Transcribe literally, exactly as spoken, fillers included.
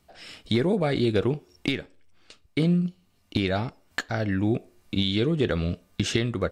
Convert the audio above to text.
Yeroo baay'ee garuu dhiira. Inni dhiiraa qaalluu yeroo jedhamu isheen dubartii